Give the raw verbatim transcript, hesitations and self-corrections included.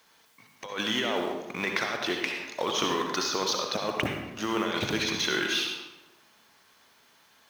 Liao Nekajic also wrote the source Ataru juvenile fiction series.